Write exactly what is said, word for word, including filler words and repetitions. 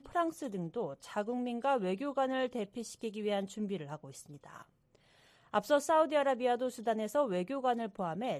프랑스 등도 자국민과 외교관을 대피시키기 위한 준비를 하고 있습니다. 앞서 사우디아라비아도 수단에서 외교관을 포함해